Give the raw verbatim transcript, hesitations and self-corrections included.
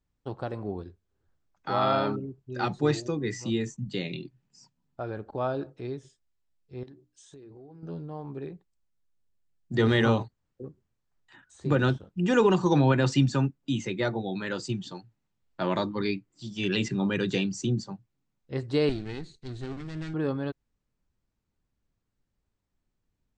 Buscar en Google. Ah, ¿Cuál es el apuesto que segundo sí nombre? es James. A ver, ¿cuál es el segundo nombre De de Homero. Homero Bueno, Simpson? yo lo conozco como Homero Simpson y se queda como Homero Simpson. La verdad, porque le dicen Homero James Simpson. Es Jay, ¿ves? El segundo nombre de Homero